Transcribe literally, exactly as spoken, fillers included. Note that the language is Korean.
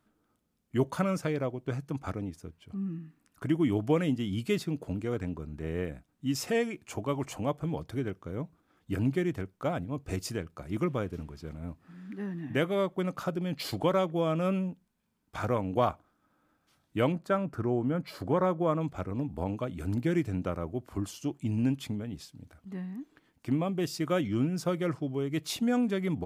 욕하는 사이라고 또 했던 발언이 있었죠. 음. 그리고 요번에 이제 이게 지금 공개가 된 건데 이 세 조각을 종합하면 어떻게 될까요? 연결이 될까 아니면 배치될까 이걸 봐야 되는 거잖아요. 네네. 내가 갖고 있는 카드면 죽어라고 하는 발언과 영장 들어오면 죽어라고 하는 발언은 뭔가 연결이 된다라고 볼 수 있는 측면이 있습니다. 네. 김만배 씨가 윤석열 후보에게 치명적인